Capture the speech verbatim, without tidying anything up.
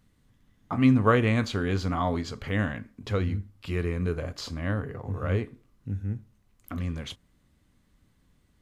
I mean, the right answer isn't always apparent until you get into that scenario, mm-hmm. right? Mm-hmm. I mean, there's